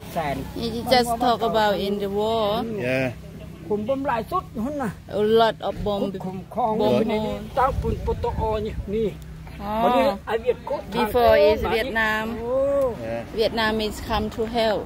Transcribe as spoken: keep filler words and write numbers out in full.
You just talk about in the war. Yeah. A lot of bomb bomb oh. Before is Vietnam. Yeah. Vietnam is come to help.